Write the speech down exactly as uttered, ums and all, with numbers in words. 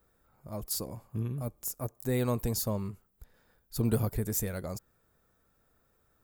Alltså, mm. att, att det är ju någonting som, som du har kritiserat ganska.